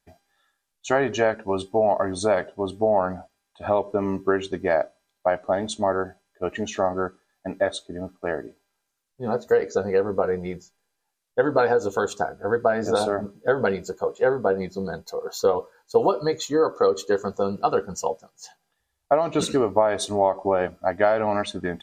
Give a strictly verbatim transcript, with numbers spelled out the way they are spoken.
StrategyJect was born, or Zect was born to help them bridge the gap by playing smarter, coaching stronger, and executing with clarity. You know, that's great because I think everybody needs, everybody has a first time. Everybody's yes, a, everybody needs a coach. Everybody needs a mentor. So, so what makes your approach different than other consultants? I don't just give advice and walk away. I guide owners through the